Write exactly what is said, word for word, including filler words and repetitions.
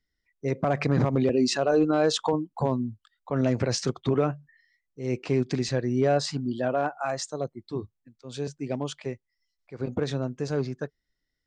eh, para que me familiarizara de una vez con, con, con la infraestructura eh, que utilizaría similar a, a esta latitud. Entonces, digamos que, que fue impresionante esa visita